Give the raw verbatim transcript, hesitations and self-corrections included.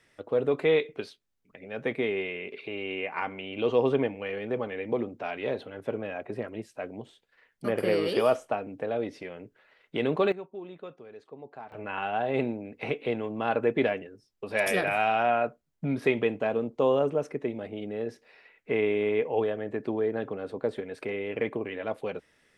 Me acuerdo que, pues, imagínate que eh, a mí los ojos se me mueven de manera involuntaria, es una enfermedad que se llama nistagmus, me Ok. reduce bastante la visión. Y en un colegio público tú eres como carnada en, en un mar de pirañas. O sea, Claro. era, se inventaron todas las que te imagines. Eh, obviamente tuve en algunas ocasiones que recurrir a la fuerza